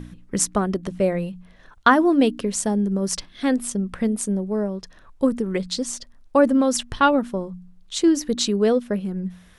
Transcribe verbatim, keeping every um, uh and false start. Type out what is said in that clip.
responded the fairy. "I will make your son the most handsome prince in the world, or the richest, or the most powerful. Choose which you will for him."